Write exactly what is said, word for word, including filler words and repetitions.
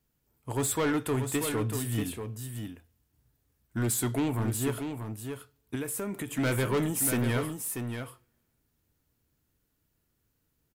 reçoit l'autorité, reçoit sur, l'autorité dix sur dix villes. Le second vint, le dire, second vint dire, la somme que tu m'avais remise, Seigneur, remise, Seigneur,